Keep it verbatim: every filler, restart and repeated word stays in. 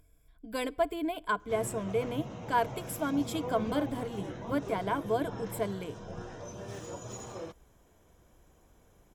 गणपतीने आपल्या सोंडेने कार्तिकस्वामीची कंबर धरली व त्याला वर उचलले.